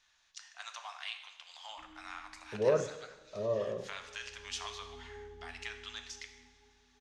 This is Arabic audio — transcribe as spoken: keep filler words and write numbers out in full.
انا طبعا اي كنت منهار، انا هطلع كبار. هتهزق بقى. اه. اه. ففضلت مش عاوز اروح. بعد كده ادونا السكيب.